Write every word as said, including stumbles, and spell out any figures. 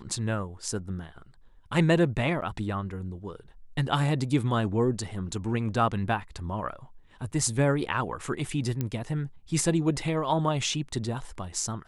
"No," said the man. "I met a bear up yonder in the wood, and I had to give my word to him to bring Dobbin back tomorrow, at this very hour, for if he didn't get him, he said he would tear all my sheep to death by summer."